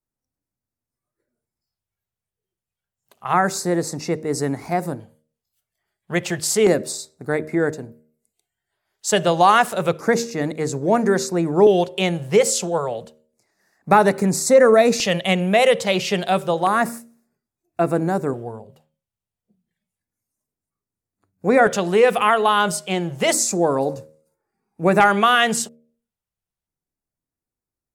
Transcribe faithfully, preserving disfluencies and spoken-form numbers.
Our citizenship is in heaven. Richard Sibbes, the great Puritan, said the life of a Christian is wondrously ruled in this world by the consideration and meditation of the life of another world. We are to live our lives in this world with our minds